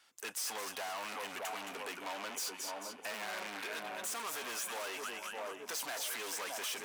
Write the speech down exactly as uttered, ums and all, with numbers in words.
it slowed down in between the big moments, and some of it is like, this match feels like this should